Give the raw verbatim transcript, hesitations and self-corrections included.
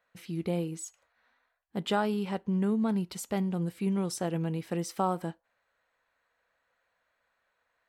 a few days. Ajayi had no money to spend on the funeral ceremony for his father.